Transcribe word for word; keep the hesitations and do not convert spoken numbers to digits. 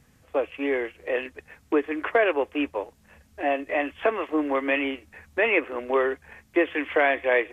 plus years, and with incredible people, and, and some of whom were many, many of whom were disenfranchised